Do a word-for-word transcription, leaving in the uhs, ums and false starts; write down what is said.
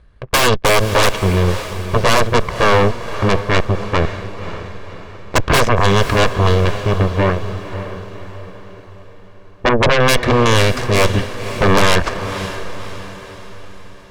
The body watching you, his eyes were closed and his breath was quick. But presently he looked me in a feeble voice. "Well, what I recommend," he said, and laughed.